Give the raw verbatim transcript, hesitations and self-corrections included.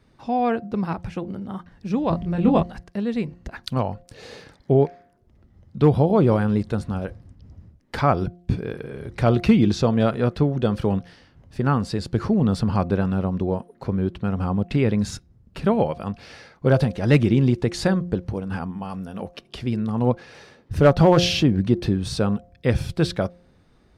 Har de här personerna råd med lånet eller inte? Ja, och då har jag en liten sån här kalp, kalkyl som jag, jag tog den från Finansinspektionen som hade den när de då kom ut med de här amorteringskraven. Och jag tänkte jag lägger in lite exempel på den här mannen och kvinnan. Och för att ha tjugo tusen efter skatt